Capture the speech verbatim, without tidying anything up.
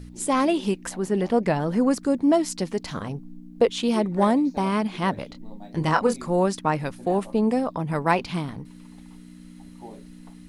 Sally Hicks was a little girl who was good most of the time, but she had one bad habit, and that was caused by her forefinger on her right hand.